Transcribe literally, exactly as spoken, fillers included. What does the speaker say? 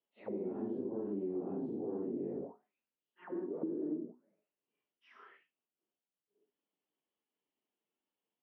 I'm supporting you. I'm supporting you.